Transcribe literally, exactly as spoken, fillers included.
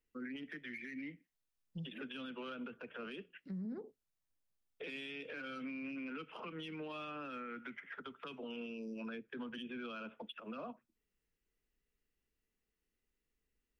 l'unité du génie, mmh. qui se dit en hébreu Andasakravit. Mmh. Et euh, le premier mois, euh, depuis le sept octobre, on, on a été mobilisés à la frontière nord.